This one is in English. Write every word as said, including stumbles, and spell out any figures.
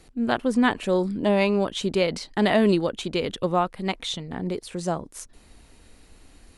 That was natural, knowing what she did, and only what she did, of our connection and its results.